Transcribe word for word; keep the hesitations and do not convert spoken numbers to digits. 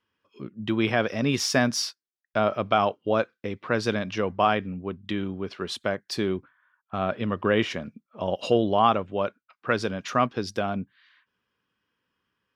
do we have any sense uh, about what a President Joe Biden would do with respect to uh, immigration? A whole lot of what President Trump has done